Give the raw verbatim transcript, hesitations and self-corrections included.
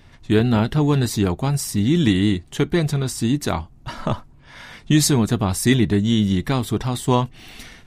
原来他问的是有关洗礼，却变成了洗澡。于是我就把洗礼的意义告诉他说，